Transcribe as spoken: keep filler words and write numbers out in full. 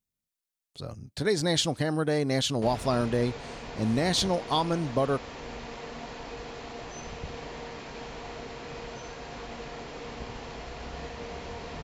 So today's National Camera Day, National Wallflower Day, and National Almond Butter.